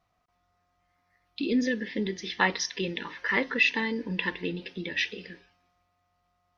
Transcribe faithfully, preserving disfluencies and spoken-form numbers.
Die Insel befindet sich weitestgehend auf Kalkgestein und hat wenig Niederschläge.